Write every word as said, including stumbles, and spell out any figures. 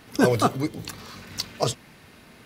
I went to, we, I was